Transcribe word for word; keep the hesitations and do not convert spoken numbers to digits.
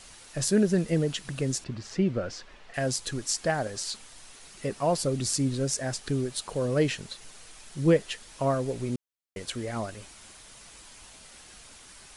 As soon as an image begins to deceive us as to its status, it also deceives us as to its correlations, which are what we know its reality.